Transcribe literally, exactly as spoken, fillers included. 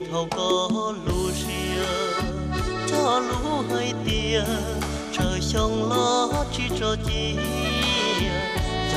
thầu có lù xìa cho lũ hơi tia trời sông ló chỉ cho chi